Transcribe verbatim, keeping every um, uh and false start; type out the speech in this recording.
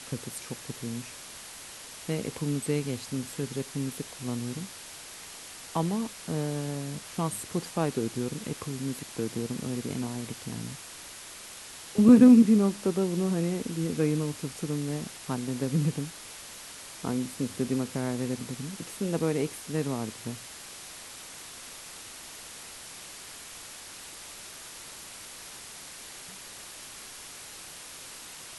kalitesi çok kötüymüş. Ve Apple Music'e geçtim. Bir süredir Apple Music kullanıyorum. Ama e, şu an Spotify'da ödüyorum. Apple Music'de ödüyorum. Öyle bir enayilik yani. Umarım bir noktada bunu hani bir rayına oturturum ve halledebilirim. Hangisini istediğime karar verebilirim. İkisinin de böyle eksileri var gibi.